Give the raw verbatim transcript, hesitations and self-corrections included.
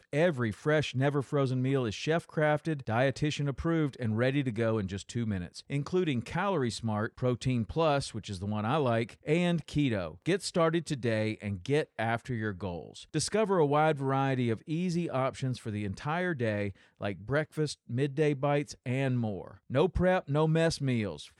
Every fresh, never-frozen meal is chef-crafted, dietitian-approved, and ready to go in just two minutes, including Calorie Smart, Protein Plus, which is the one I like, and Keto. Get started today and get after your goals. Discover a wide variety of easy options for the entire day, like breakfast, midday bites, and more. No prep, no mess meals.